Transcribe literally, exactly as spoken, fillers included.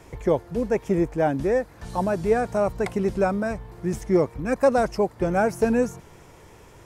Yok, burada kilitlendi ama diğer tarafta kilitlenme riski yok. Ne kadar çok dönerseniz